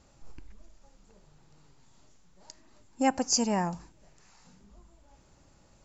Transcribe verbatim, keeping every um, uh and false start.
я потерял